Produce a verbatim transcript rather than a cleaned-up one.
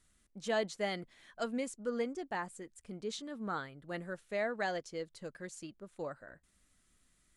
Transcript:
Judge, then, of Miss Belinda Bassett's condition of mind when her fair relative took her seat before her.